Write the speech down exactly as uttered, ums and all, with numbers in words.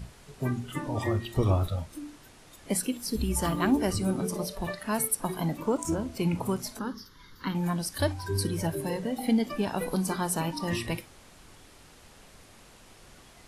und auch als Berater. Es gibt zu dieser Langversion unseres Podcasts auch eine kurze, den Kurzpod. Ein Manuskript zu dieser Folge findet ihr auf unserer Seite Spekt